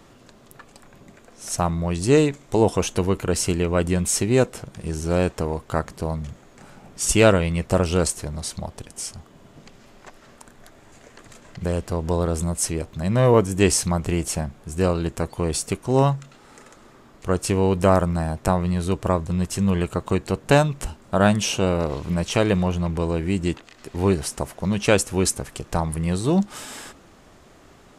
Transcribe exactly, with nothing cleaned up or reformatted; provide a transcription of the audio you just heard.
сам музей. Плохо, что выкрасили в один цвет. Из-за этого как-то он серо и не торжественно смотрится. До этого был разноцветный. Ну и вот здесь, смотрите, сделали такое стекло противоударное. Там внизу, правда, натянули какой-то тент. Раньше в начале можно было видеть выставку. Ну, часть выставки там внизу.